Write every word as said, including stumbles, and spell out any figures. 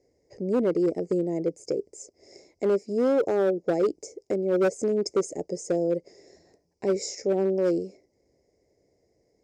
community of the United States. And if you are white and you're listening to this episode, I strongly